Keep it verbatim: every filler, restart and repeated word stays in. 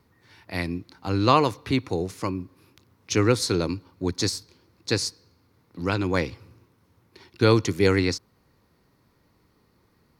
And a lot of people from Jerusalem would just, just run away, go to various